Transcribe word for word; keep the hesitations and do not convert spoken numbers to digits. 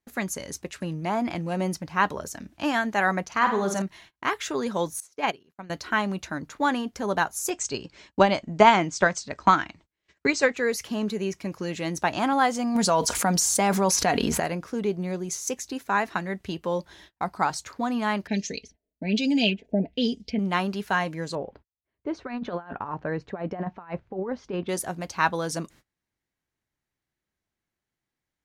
differences between men and women's metabolism, and that our metabolism actually holds steady from the time we turn twenty till about sixty, when it then starts to decline. Researchers came to these conclusions by analyzing results from several studies that included nearly six thousand five hundred people across twenty-nine countries, ranging in age from eight to ninety-five years old. This range allowed authors to identify four stages of metabolism